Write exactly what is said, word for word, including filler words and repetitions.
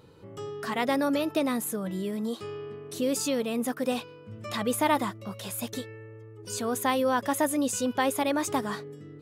体のメンテナンスを理由にきゅう週連続で旅サラダを欠席。詳細を明かさずに心配されましたが、